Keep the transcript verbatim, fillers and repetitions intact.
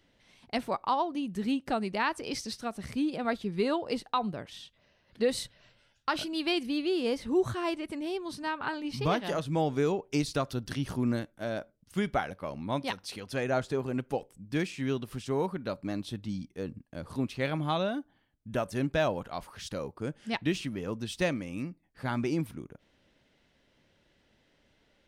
En voor al die drie kandidaten is de strategie en wat je wil is anders. Dus als je niet weet wie wie is, hoe ga je dit in hemelsnaam analyseren? Wat je als mol wil, is dat er drie groene uh, vuurpijlen komen. Want ja. dat scheelt tweeduizend euro in de pot. Dus je wil ervoor zorgen dat mensen die een uh, groen scherm hadden, dat hun pijl wordt afgestoken. Ja. Dus je wil de stemming gaan beïnvloeden.